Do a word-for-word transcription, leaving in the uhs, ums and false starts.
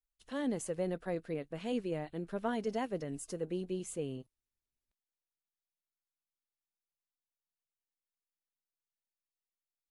Pernus of inappropriate behavior and provided evidence to the B B C.